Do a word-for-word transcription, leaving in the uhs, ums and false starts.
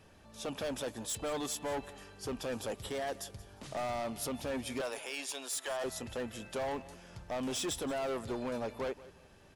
Sometimes I can smell the smoke, sometimes I can't. Um, sometimes you got a haze in the sky, sometimes you don't. Um, it's just a matter of the wind. Like right